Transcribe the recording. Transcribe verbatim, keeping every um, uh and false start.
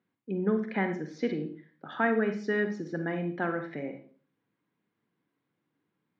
In North Kansas City, the highway serves as the main thoroughfare.